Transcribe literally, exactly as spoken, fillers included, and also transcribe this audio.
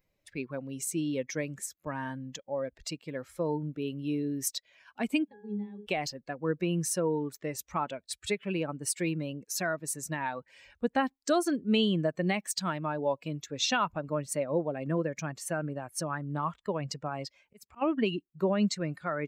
when we see a drinks brand or a particular phone being used, I think that we now get it, that we're being sold this product, particularly on the streaming services now. But that doesn't mean that the next time I walk into a shop, I'm going to say, oh, well, I know they're trying to sell me that, so I'm not going to buy it. It's probably going to encourage